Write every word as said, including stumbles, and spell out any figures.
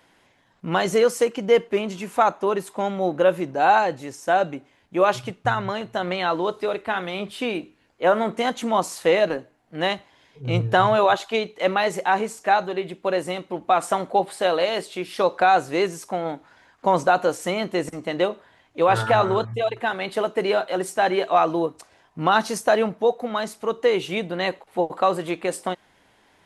Mas aí eu sei que depende de fatores como gravidade, sabe? E eu acho que tamanho também. A Lua, teoricamente, ela não tem atmosfera, né? Então eu acho que é mais arriscado ali de, por exemplo, passar um corpo celeste e chocar às vezes com, com os data centers, entendeu? Eu acho que a Lua, Ah, teoricamente, ela teria, ela estaria, ó, a Lua, Marte estaria um pouco mais protegido, né? Por causa de questões